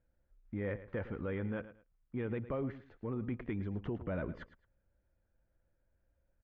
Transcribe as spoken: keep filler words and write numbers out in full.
Yeah, definitely. And that, you know, they both, one of the big things, and we'll talk about that with